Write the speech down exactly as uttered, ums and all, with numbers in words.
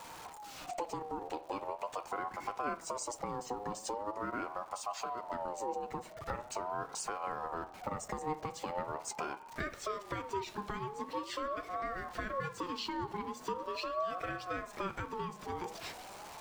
Студия Лунга первый пакет выпусков акций состоялся в гостиной во дворе, посвящен одному из узников, Артему Свиньеву, рассказывает Татьяна Вронская. Акция в поддержку политзаключенных в новом формате решила провести движение «Гражданская ответственность».